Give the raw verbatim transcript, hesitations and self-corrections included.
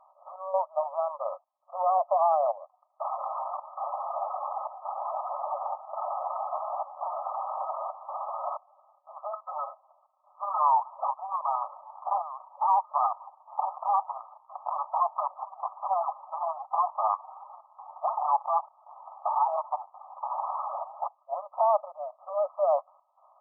November, to Alpha, Iowa. November, zero, November, two, Alpha. Copy. Alpha, please stand in Alpha. One Alpha, Iowa. One positive, two S X.